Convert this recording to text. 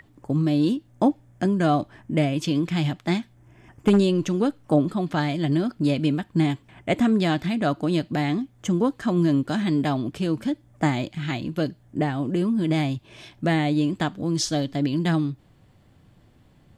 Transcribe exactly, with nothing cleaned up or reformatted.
của Mỹ, Úc, Ấn Độ để triển khai hợp tác. Tuy nhiên, Trung Quốc cũng không phải là nước dễ bị bắt nạt. Để thăm dò thái độ của Nhật Bản, Trung Quốc không ngừng có hành động khiêu khích tại hải vực đảo Điếu Ngư Đài và diễn tập quân sự tại Biển Đông.